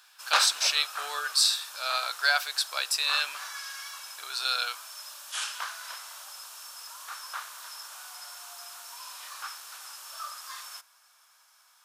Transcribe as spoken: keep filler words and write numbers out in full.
custom shape boards, uh, graphics by Tim. It was a